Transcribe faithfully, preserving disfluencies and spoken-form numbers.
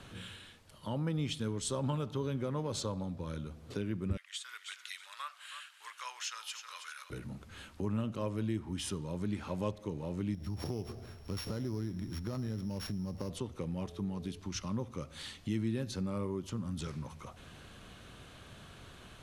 Ամեն ինչն է, որ սահմանը թողեն գանով է սահման պահելու։ Տեղի բնակիչները պետք է իմանան, որ կա ուշադրություն, կա վերաբերմունք, որ նրանք ավելի հույսով, ավելի հավատքով, ավելի դուխով, վստահելի, որ զգան իրենց մասին մտածող կա, մարդու մատից փուշ անող կա եւ իրենց հնարավորություն ընձեռնող կա։